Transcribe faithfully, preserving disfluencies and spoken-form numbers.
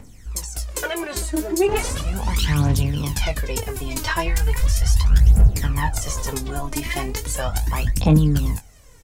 And I'm going to sue them. You are challenging the integrity of the entire legal system, and that system will defend itself by any means.